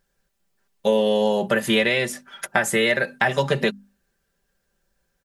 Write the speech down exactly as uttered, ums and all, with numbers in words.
¿O prefieres hacer algo que te